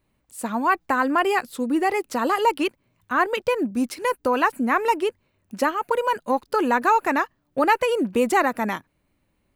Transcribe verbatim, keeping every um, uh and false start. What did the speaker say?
ᱥᱟᱶᱟᱨ ᱛᱟᱞᱢᱟ ᱨᱮᱭᱟᱜ ᱥᱩᱵᱤᱫᱷᱟ ᱨᱮ ᱪᱟᱞᱟᱜ ᱞᱟᱹᱜᱤᱫ ᱟᱨ ᱢᱤᱫᱴᱟᱝ ᱵᱤᱪᱷᱱᱟᱹ ᱛᱚᱞᱟᱥ ᱧᱟᱢ ᱞᱟᱹᱜᱤᱫ ᱡᱟᱦᱟᱸ ᱯᱚᱨᱤᱢᱟᱱ ᱚᱠᱛᱚ ᱞᱟᱜᱟᱣ ᱟᱠᱟᱱᱟ ᱚᱱᱟᱛᱮ ᱤᱧ ᱵᱮᱡᱟᱨ ᱟᱠᱟᱱᱟ ᱾